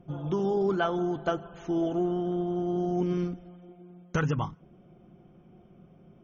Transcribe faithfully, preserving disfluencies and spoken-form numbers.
वद्दू लौ तकफुरून। तर्जमा